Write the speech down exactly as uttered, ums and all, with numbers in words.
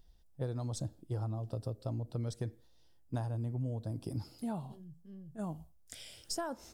erinomaisen ihanalta, tota, mutta myöskin nähdä niin kuin muutenkin. Joo, mm-hmm. Joo. Sä oot